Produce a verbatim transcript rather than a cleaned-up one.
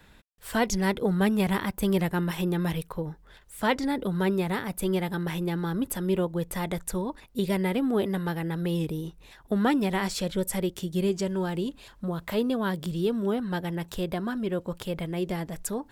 Ferdinand Omanyala atengeraga mahenya marĩkũ? Ferdinand Omanyala atengeraga mahenya ma mita mĩrongo ĩtandatũ, igana rĩmwe na magana merĩ. Omanyala aciarirwo tarĩki igĩrĩ Januari mwaka-inĩ wa ngiri ĩmwe magana kenda ma mĩrongo kenda na ithathatũ